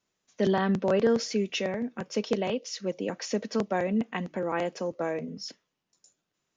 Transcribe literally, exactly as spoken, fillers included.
The lambdoidal suture articulates with the occipital bone and parietal bones.